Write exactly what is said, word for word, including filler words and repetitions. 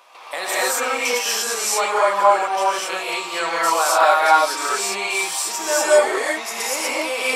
And it's going to be interesting to see what kind of punishment eight-year-old Scott Gallagher receives. Isn't that weird?